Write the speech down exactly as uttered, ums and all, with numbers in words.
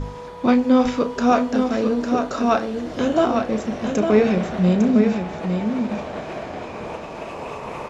One Norfolk caught, the fire caught, caught. A lot of Toa Payoh have many. Toa Payoh have many.